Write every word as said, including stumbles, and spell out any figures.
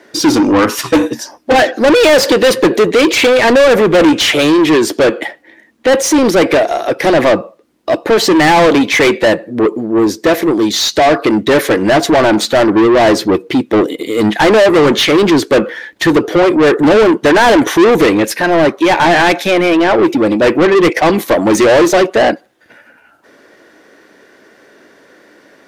this isn't worth it. But let me ask you this, but did they change? I know everybody changes, but that seems like a, a kind of a, a personality trait that w- was definitely stark and different. And that's what I'm starting to realize with people. In, I know everyone changes, but to the point where no one, they're not improving. It's kind of like, yeah, I, I can't hang out with you anymore. Like, where did it come from? Was he always like that?